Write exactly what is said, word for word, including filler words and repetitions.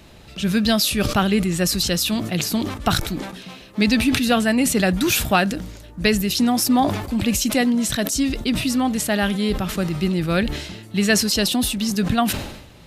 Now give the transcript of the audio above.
Je veux bien sûr parler des associations, elles sont partout. Mais depuis plusieurs années, c'est la douche froide. Baisse des financements, complexité administrative, épuisement des salariés et parfois des bénévoles. Les associations subissent de plein fouet